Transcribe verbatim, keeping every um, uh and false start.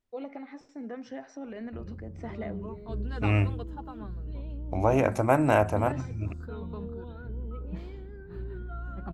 بقول لك انا حاسه ان ده مش هيحصل لان الاوتوكاد سهل قوي 그런가? 어, 눈에 남는 거 امم 타다만 하는 거. والله اتمنى اتمنى. 그런 건 그래. 약간